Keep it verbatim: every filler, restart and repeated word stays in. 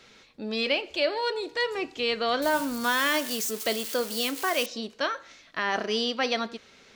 Miren qué bonita me quedó la Maggie. Su pelito bien parejito. Arriba ya no tiene